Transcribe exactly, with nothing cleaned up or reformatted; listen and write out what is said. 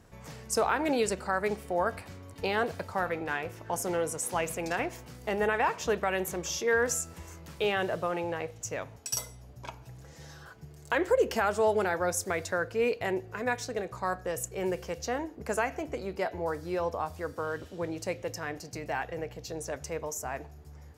So I'm going to use a carving fork and a carving knife, also known as a slicing knife. And then I've actually brought in some shears and a boning knife too. I'm pretty casual when I roast my turkey, and I'm actually going to carve this in the kitchen because I think that you get more yield off your bird when you take the time to do that in the kitchen instead of table side.